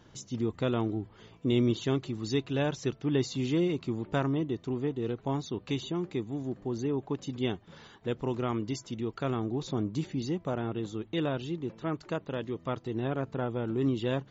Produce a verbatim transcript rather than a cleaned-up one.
Studio Kalangu, une émission qui vous éclaire sur tous les sujets et qui vous permet de trouver des réponses aux questions que vous vous posez au quotidien. Les programmes du Studio Kalangu sont diffusés par un réseau élargi de trente-quatre radios partenaires à travers le Niger,